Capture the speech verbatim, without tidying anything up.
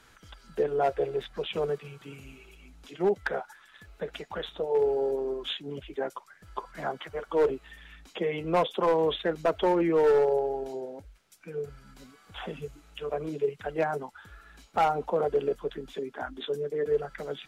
della, dell'esplosione di, di, di Lucca, perché questo significa, come, come anche per Gori, che il nostro serbatoio eh, giovanile italiano ha ancora delle potenzialità. Bisogna avere la capacità